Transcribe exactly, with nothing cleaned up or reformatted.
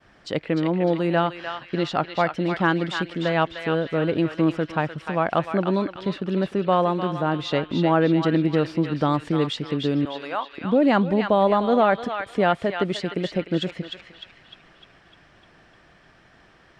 Ekrem İmamoğlu'yla yine işte AK Parti'nin kendi bir şekilde yaptığı böyle influencer tayfası var. Aslında bunun keşfedilmesi bir bağlamda güzel bir şey. Muharrem İnce'nin biliyorsunuz bir dansıyla bir şekilde ünlü oluyor. Böyle yani bu bağlamda da artık siyaset de bir şekilde teknoloji